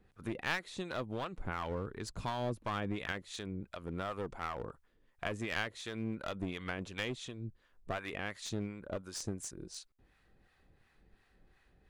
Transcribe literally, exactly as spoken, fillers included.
The action of one power is caused by the action of another power, as the action of the imagination by the action of the senses.